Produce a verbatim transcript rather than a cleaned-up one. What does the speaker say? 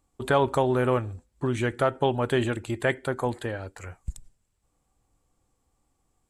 Hotel Calderón, projectat pel mateix arquitecte que el teatre.